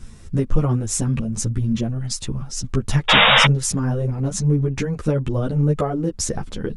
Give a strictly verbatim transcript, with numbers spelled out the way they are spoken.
They put on the semblance of being generous to us, of protecting us, and of smiling on us, and we would drink their blood and lick our lips after it.